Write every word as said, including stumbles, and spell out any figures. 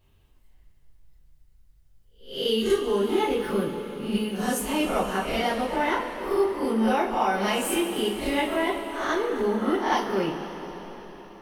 এইটো বঢ়িয়া দেখোন। দীৰ্ঘস্থায়ী প্ৰভাৱ পেলাব পৰা খুব সুন্দৰ ফৰ্মাইচিৰ কেক তৈয়াৰ কৰাত আমি বহুত আগ্ৰহী।